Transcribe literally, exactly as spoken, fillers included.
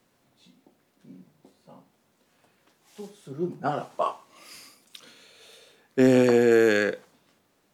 いち、に、さんとするならば、えー、